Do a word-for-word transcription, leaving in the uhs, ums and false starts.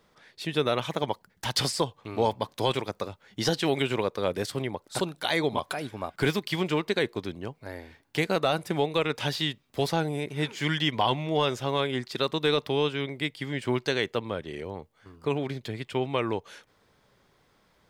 심지어 나는 하다가 막 다쳤어. 음. 뭐 막 도와주러 갔다가 이삿짐 옮겨주러 갔다가 내 손이 막 손 까이고 막, 막 까이고 막 그래도 기분 좋을 때가 있거든요. 네. 걔가 나한테 뭔가를 다시 보상해 줄리 만무한 상황일지라도 내가 도와주는 게 기분이 좋을 때가 있단 말이에요. 음. 그걸 우리는 되게 좋은 말로